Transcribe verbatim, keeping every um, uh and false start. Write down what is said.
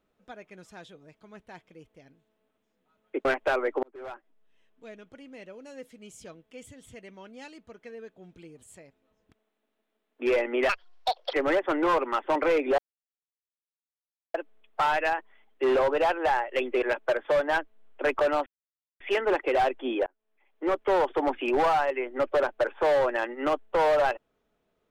para que nos ayudes. ¿Cómo estás, Cristian? Buenas tardes, ¿cómo te va? Bueno, primero, una definición. ¿Qué es el ceremonial y por qué debe cumplirse? Bien, mira, ceremoniales son normas, son reglas para lograr la, la integridad de las personas, reconociendo la jerarquía. No todos somos iguales, no todas las personas, no todas